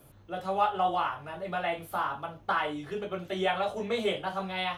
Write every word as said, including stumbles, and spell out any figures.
แล้วถ้าว่าระหว่างนั้นไอ้แมลงสาบมันไต่ขึ้นไปบนเตียงแล้วคุณไม่เห็นนะทำไงอะ